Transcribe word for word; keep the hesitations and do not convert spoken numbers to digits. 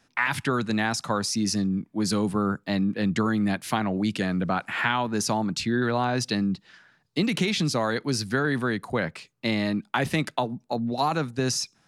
after the NASCAR season was over and, and during that final weekend about how this all materialized. And indications are it was very, very quick. And I think a, a lot of this